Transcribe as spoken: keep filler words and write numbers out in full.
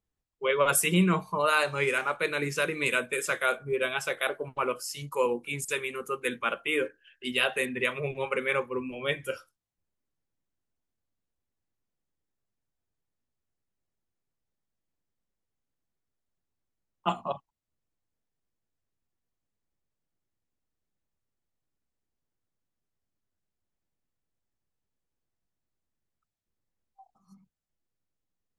Juego así, no joda, nos irán a penalizar y me irán, a sacar, me irán a sacar como a los cinco o quince minutos del partido y ya tendríamos un hombre menos por un momento.